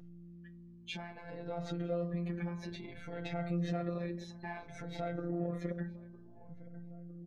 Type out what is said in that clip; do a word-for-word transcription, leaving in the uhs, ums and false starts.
China is also developing capacity for attacking satellites and for cyber warfare.